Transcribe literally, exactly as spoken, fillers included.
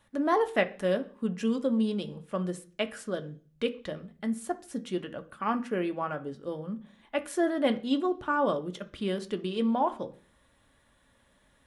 The malefactor who drew the meaning from this excellent dictum and substituted a contrary one of his own exerted an evil power which appears to be immortal.